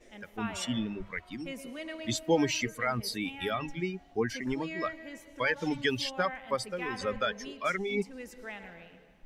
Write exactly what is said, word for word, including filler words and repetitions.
Такому сильному противнику без помощи Франции и Англии Польша не могла. Поэтому Генштаб поставил задачу армии